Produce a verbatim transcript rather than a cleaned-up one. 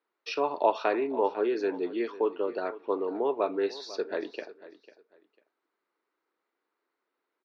شاه آخرین ماه‌های زندگی خود را در پاناما و مصر سپری کرد.